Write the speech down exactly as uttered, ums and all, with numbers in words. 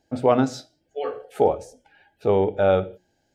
Minus one is? Four. Four. So uh,